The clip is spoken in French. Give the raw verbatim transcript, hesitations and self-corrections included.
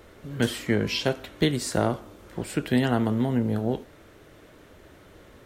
Monsieur Jacques Pélissard, pour soutenir l'amendement numéro